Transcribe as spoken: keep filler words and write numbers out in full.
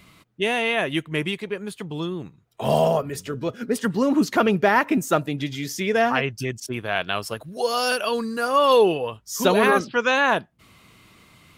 Yeah, yeah. You maybe you could get Mister Bloom. Oh, Mister Bloom. Mister Bloom, who's coming back in something. Did you see that? I did see that, and I was like, what? Oh, no. Who Someone asked for that?